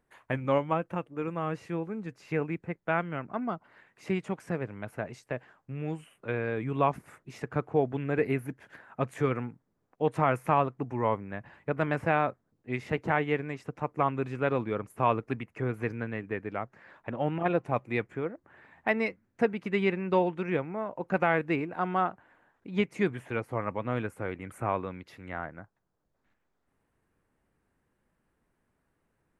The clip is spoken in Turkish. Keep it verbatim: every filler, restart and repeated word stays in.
Hani normal tatların aşığı olunca çiğalıyı pek beğenmiyorum ama şeyi çok severim mesela işte muz, e, yulaf, işte kakao bunları ezip atıyorum o tarz sağlıklı brownie ya da mesela e, şeker yerine işte tatlandırıcılar alıyorum sağlıklı bitki özlerinden elde edilen. Hani onlarla tatlı yapıyorum. Hani tabii ki de yerini dolduruyor mu? O kadar değil ama yetiyor bir süre sonra bana öyle söyleyeyim sağlığım için yani.